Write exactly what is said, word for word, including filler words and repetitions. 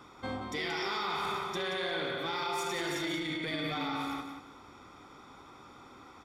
Der Achte war's, der sie bewacht.